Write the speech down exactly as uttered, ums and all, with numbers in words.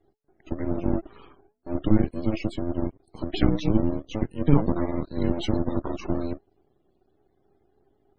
就没有说我对一件事情就很偏执，就一定要把它研究把它处理。